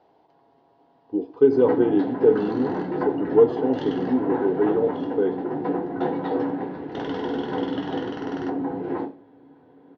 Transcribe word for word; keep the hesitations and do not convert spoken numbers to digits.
Pour préserver les vitamines, cette boisson se couvre de rayons frais.